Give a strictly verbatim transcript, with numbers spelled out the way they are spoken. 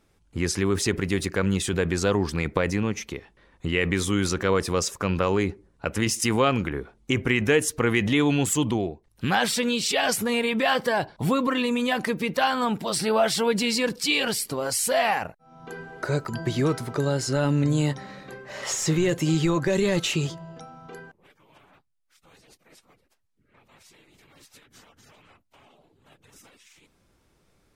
Если вы все придете ко мне сюда безоружные поодиночке, я обязуюсь заковать вас в кандалы, отвезти в Англию и предать справедливому суду. Наши несчастные ребята выбрали меня капитаном после вашего дезертирства, сэр. Как бьет в глаза мне свет ее горячий. Что здесь происходит? По всей видимости, Джо Джона Пауэлла беззащитен.